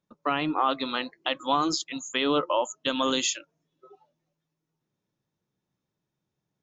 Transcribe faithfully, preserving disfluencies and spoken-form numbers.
The prime argument advanced in favor of demolition.